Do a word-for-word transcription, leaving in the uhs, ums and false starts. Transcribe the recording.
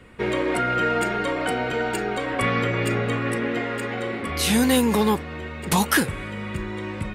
じゅうねんごの僕。